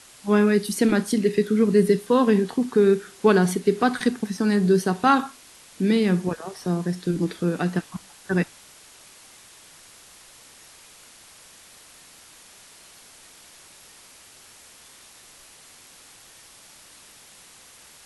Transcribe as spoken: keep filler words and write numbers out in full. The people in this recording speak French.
Ouais, ouais, tu sais, Mathilde, elle fait toujours des efforts et je trouve que, voilà, c'était pas très professionnel de sa part, mais euh, voilà, ça reste notre alternative.